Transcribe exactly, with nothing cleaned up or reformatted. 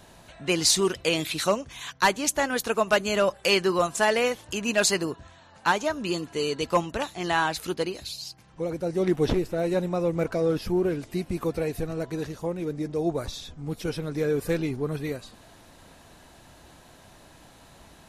del Sur en Gijón. Allí está nuestro compañero Edu González. Y dinos, Edu, ¿hay ambiente de compra en las fruterías? Hola, ¿qué tal, Yoli? Pues sí, está ya animado el mercado del Sur, el típico tradicional de aquí de Gijón, y vendiendo uvas. Muchos en el día de hoy. Celi, buenos días.